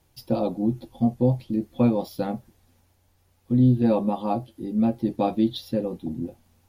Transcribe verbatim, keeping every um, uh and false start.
Krista Agut remporte l'épreuve en simple, Oliver Marach et Mate Pavic celle en double.